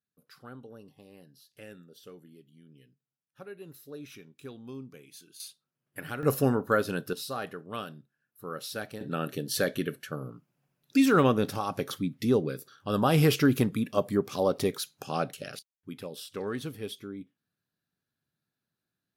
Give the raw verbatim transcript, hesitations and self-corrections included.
trembling hands end the Soviet Union? How did inflation kill moon bases? And how did a former president decide to run for a second non-consecutive term? These are among the topics we deal with on the My History Can Beat Up Your Politics podcast. We tell stories of history